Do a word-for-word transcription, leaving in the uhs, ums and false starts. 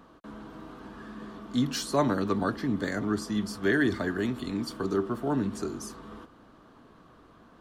Each summer the marching band receives very high rankings for their performances.